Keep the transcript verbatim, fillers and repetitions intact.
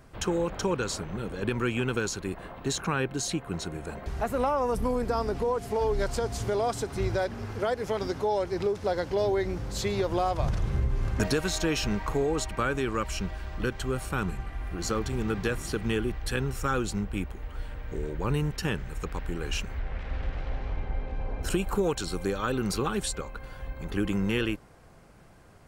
Tor Tordarson of Edinburgh University described the sequence of events. As the lava was moving down the gorge, flowing at such velocity that right in front of the gorge it looked like a glowing sea of lava. The devastation caused by the eruption led to a famine, resulting in the deaths of nearly ten thousand people, or one in ten of the population. Three quarters of the island's livestock, including nearly